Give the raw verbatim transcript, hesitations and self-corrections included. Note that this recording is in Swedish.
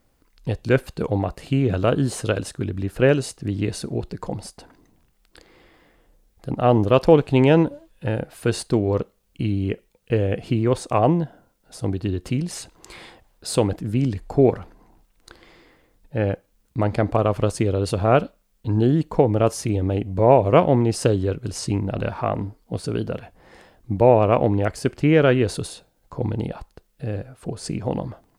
Ett löfte om att hela Israel skulle bli frälst vid Jesu återkomst. Den andra tolkningen eh, förstår e, eh, heos an, som betyder tills, som ett villkor. Eh, man kan parafrasera det så här: ni kommer att se mig bara om ni säger välsignade han och så vidare. Bara om ni accepterar Jesus kommer ni att eh, få se honom.